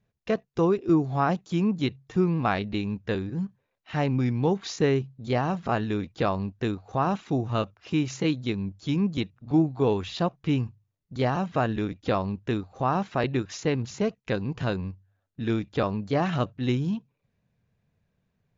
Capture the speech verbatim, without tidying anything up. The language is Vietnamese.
Cách tối ưu hóa chiến dịch thương mại điện tử. hai mươi mốt C. Giá và lựa chọn từ khóa phù hợp khi xây dựng chiến dịch Google Shopping. Giá và lựa chọn từ khóa phải được xem xét cẩn thận, lựa chọn giá hợp lý.